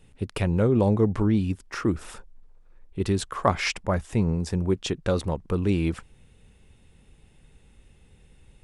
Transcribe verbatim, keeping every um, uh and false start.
It can no longer breathe truth. It is crushed by things in which it does not believe.